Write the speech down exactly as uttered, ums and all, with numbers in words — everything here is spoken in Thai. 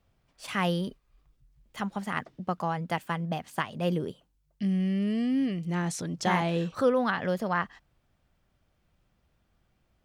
ใช้ทำความสะอาดอุปกรณ์จัดฟันแบบใสได้เลยอืมน่าสนใจคือลุงอ่ะรู้สึกว่า